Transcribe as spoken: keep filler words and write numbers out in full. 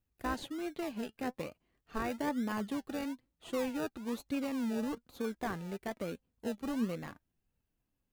ᱠᱟᱥᱢᱤᱨ ᱨᱮ ᱦᱮᱡ ᱠᱟᱛᱮ ᱦᱟᱭᱫᱟᱨ ᱱᱟᱡᱩᱠ ᱨᱮᱱ ᱥᱳᱭᱭᱚᱫ ᱜᱩᱥᱴᱤ ᱨᱮᱱ ᱢᱩᱲᱩᱫ ᱥᱩᱞᱛᱟᱱ ᱞᱮᱠᱟᱛᱮᱭ ᱩᱯᱨᱩᱢ ᱞᱮᱱᱟ ᱾